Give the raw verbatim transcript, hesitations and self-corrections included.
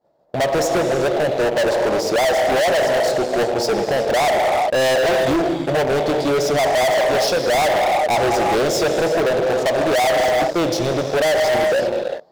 Uma testemunha contou para os policiais que horas antes do corpo ser encontrado, é, ouviu o momento em que esse rapaz havia chegado à residência procurando por familiares e pedindo por ajuda.